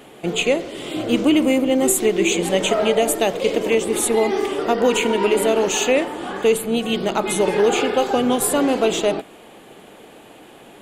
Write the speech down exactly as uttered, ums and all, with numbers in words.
И были выявлены следующие, значит, недостатки. Это прежде всего обочины были заросшие, то есть не видно, обзор был очень плохой, но самая большая